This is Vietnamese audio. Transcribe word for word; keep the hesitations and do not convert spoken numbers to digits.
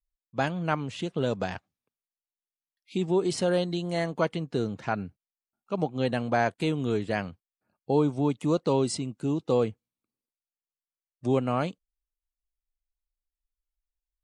bán năm siết lơ bạc. Khi vua Israel đi ngang qua trên tường thành, có một người đàn bà kêu người rằng, ôi vua chúa tôi, xin cứu tôi. Vua nói,